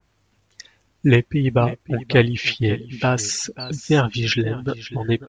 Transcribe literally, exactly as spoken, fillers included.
Les Pays-Bas ont qualifié Bas Vijverhelden en épée.